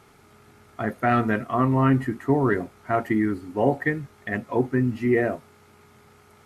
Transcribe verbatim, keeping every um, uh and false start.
I found an online tutorial how to use Vulkan and OpenGL.